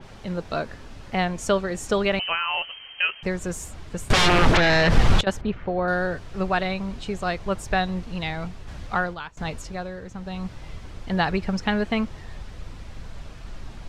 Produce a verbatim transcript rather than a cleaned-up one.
in the book, and Silver is still getting. There's this this thing where just before the wedding, she's like, "Let's spend, you know, our last nights together" or something, and that becomes kind of a thing.